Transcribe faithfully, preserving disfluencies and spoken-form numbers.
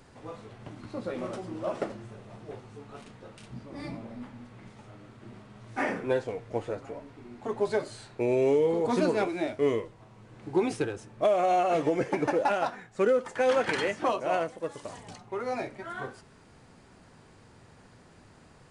そうそう、今の何そのこすやつは。これこすやつ。おお。こすやつじゃなくてね。うん。ゴミ捨てるやつ。ああ、ごめんごめん。ああ、それを使うわけね。そうそう。ああ、そっかそっか。これがね、結構。